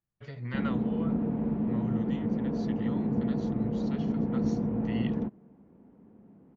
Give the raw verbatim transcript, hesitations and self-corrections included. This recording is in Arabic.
إن أنا وهو مولودين في نفس اليوم، في نفس المستشفى، في نفس الدقيقة.